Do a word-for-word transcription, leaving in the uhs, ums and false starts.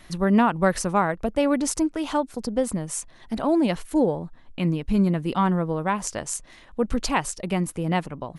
were not works of art, but they were distinctly helpful to business, and only a fool, in the opinion of the Honorable Erastus, would protest against the inevitable.